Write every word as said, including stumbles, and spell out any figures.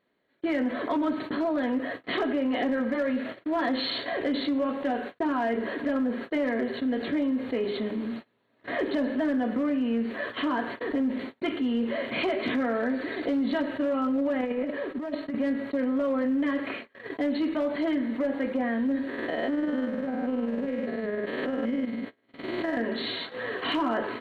skin almost pulling, tugging at her very flesh as she walked outside down the stairs from the train station. Just then a breeze, hot and sticky, hit her in just the wrong way, brushed against her lower neck, and she felt his breath again. His stench, hot